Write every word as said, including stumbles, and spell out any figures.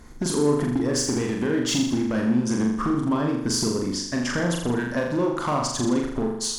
This ore could be excavated very cheaply by means of improved mining facilities and transported at low cost to lake ports.